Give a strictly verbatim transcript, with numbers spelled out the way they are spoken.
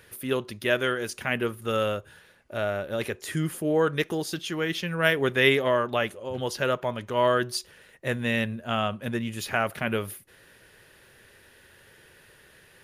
field together as kind of the uh, like a two four nickel situation, right? Where they are like almost head up on the guards, and then um, and then you just have kind of